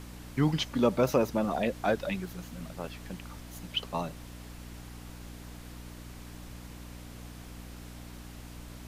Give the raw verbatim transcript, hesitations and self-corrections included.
Jugendspieler besser als meine Alteingesessenen, Alter. Ich könnte kotzen im Strahl.